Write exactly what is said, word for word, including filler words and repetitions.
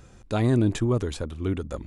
Diane and two others had eluded them.